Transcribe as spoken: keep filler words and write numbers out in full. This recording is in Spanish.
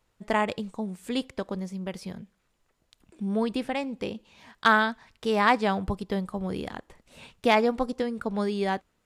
entrar en conflicto con esa inversión. Muy diferente a que haya un poquito de incomodidad. Que haya un poquito de incomodidad